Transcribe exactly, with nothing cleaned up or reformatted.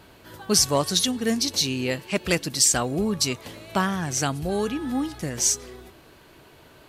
Os votos de um grande dia, repleto de saúde, paz, amor e muitas